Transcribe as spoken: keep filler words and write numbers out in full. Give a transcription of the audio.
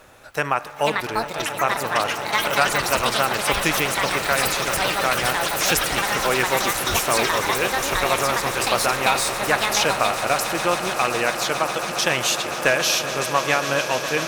Temat Odry jest bardzo ważny. Razem zarządzamy co tydzień, spotykając się na spotkaniach wszystkich wojewodów z całej Odry. Przeprowadzane są też badania, jak trzeba raz w tygodniu, ale jak trzeba to i częściej. Też rozmawiamy o tym,